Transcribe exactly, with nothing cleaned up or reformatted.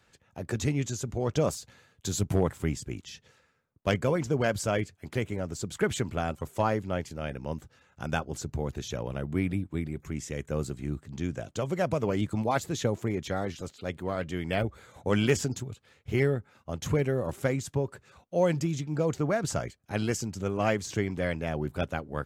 and continue to support us to support free speech by going to the website and clicking on the subscription plan for five dollars and ninety-nine cents a month, and that will support the show. And I really, really appreciate those of you who can do that. Don't forget, by the way, you can watch the show free of charge, just like you are doing now, or listen to it here on Twitter or Facebook, or indeed you can go to the website and listen to the live stream there now. We've got that working.